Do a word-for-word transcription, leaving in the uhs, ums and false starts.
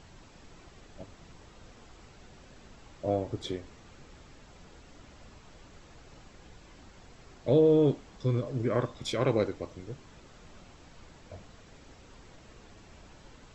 어, 그치. 어, 그거는 우리 알아, 같이 알아봐야 될 것 같은데?